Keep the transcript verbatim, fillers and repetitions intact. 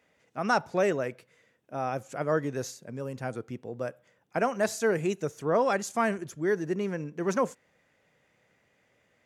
On that play, like uh, I've I've argued this a million times with people, but I don't necessarily hate the throw. I just find it's weird. They didn't even, there was no